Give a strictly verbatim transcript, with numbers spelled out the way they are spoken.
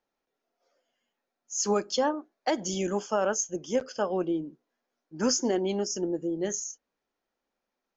S wakka, ad d-yili ufares deg yakk taɣulin, d ussnan-ines n uselmed-ines.